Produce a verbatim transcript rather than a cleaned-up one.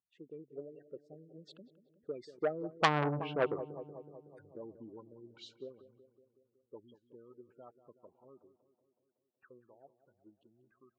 She gave way at the same instant to a slow fire shudder, and though he remained still, though he stared in fact but the harder, turned off and regained her